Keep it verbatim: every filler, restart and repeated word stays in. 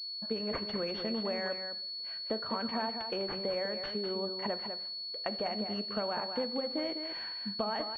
being a situation where the contract is there to kind of, again, be proactive with it, but